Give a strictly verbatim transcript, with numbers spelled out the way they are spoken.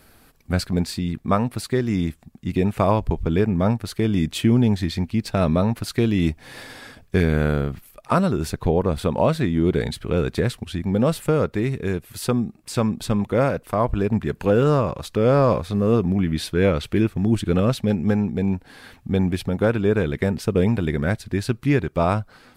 hvad skal man sige, mange forskellige, igen farver på paletten, mange forskellige tunings i sin guitar, mange forskellige øh, anderledes akkorder, som også i øvrigt er inspireret af jazzmusikken, men også før det, øh, som, som, som gør, at farvepaletten bliver bredere og større og sådan noget, muligvis sværere at spille for musikerne også, men, men, men, men hvis man gør det let og elegant, så er der ingen, der lægger mærke til det, så bliver det bare